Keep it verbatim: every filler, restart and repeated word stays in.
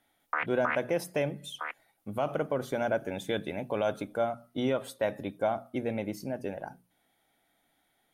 Durant aquest temps, va proporcionar atenció ginecològica i obstètrica i de medicina general.